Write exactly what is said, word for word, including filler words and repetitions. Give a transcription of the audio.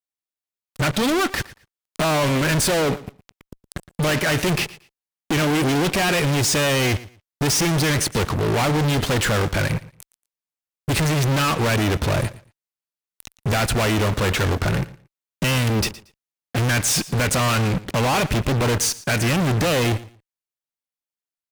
not doing the work. Um, and so, like, I think, you know, we, we look at it and we say, this seems inexplicable. Why wouldn't you play Trevor Penning? Because he's not ready to play. That's why you don't play Trevor Penning. And and that's that's on a lot of people, but it's at the end of the day,